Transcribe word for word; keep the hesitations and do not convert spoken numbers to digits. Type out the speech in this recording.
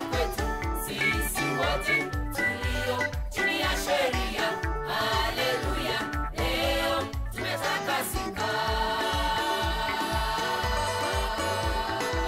kwetu sisi wote tulio chini ya sheria. Haleluya, leo tumetakasika.